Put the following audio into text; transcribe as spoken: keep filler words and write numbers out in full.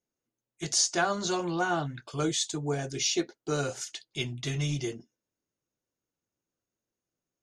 It stands on land close to where the ship berthed in Dunedin.